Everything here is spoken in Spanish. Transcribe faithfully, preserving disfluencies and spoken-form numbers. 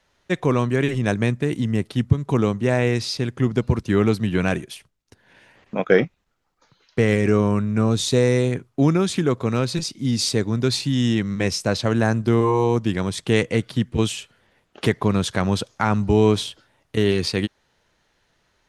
De Colombia originalmente y mi equipo en Colombia es el Club Deportivo Los Millonarios. Ok. Pero no sé, uno, si lo conoces y segundo, si me estás hablando, digamos que equipos que conozcamos ambos eh, seguidos.